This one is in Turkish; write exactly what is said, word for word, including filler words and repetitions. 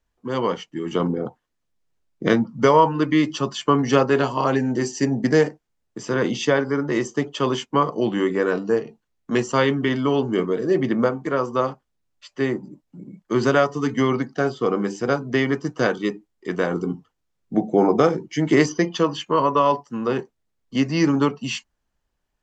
başlıyor hocam ya. Yani devamlı bir çatışma mücadele halindesin. Bir de mesela iş yerlerinde esnek çalışma oluyor genelde. Mesain belli olmuyor böyle. Ne bileyim ben biraz daha işte özel hayatı da gördükten sonra mesela devleti tercih ederdim bu konuda. Çünkü esnek çalışma adı altında yedi yirmi dört iş